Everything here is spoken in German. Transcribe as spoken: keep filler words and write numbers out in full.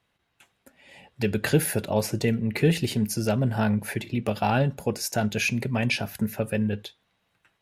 Der Begriff wird außerdem in kirchlichem Zusammenhang für die liberalen protestantischen Gemeinschaften verwendet.